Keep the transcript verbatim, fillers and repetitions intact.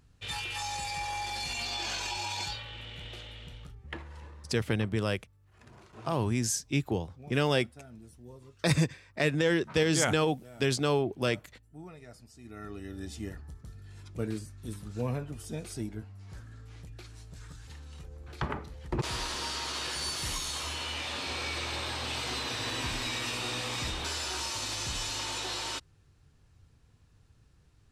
It's different and be like, oh, he's equal. You know, like, and there, there's yeah. no, yeah. there's no like. We went and got some cedar earlier this year, but it's it's one hundred percent cedar.